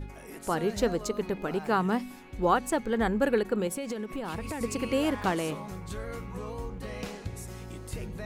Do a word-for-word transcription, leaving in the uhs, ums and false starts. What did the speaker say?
பரீட்சை வச்சுக்கிட்டு படிக்காம வாட்ஸ்அப்ல நண்பர்களுக்கு மெசேஜ் அனுப்பி அரட்டை அடிச்சுக்கிட்டே இருக்காளே.